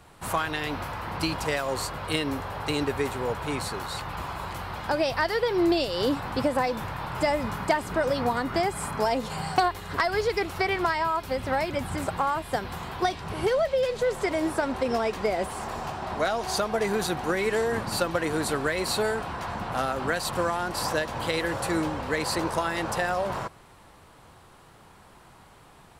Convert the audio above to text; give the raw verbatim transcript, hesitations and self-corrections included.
finite details in the individual pieces. Okay, other than me, because I de desperately want this, like, I wish it could fit in my office, right? It's just awesome. Like, who would be interested in something like this? Well, somebody who's a breeder, somebody who's a racer, uh, restaurants that cater to racing clientele.